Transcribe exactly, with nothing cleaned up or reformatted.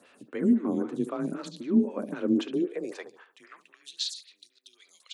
And bear in mind that if I ask you or Adam to do anything, do not lose a second in the doing of it.